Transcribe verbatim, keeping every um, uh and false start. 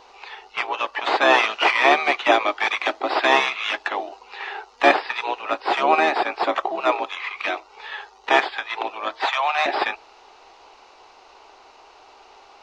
I W più sei O C M chiama per I K sei I H U. Test di modulazione senza alcuna modifica. Test di modulazione senza